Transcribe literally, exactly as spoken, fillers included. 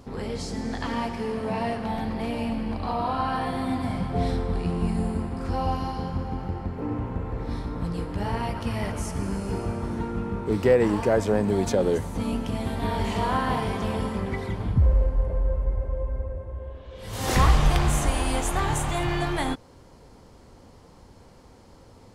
Wishing I could write my name on it when you call, when you're back at school. We get it, you guys are into each other.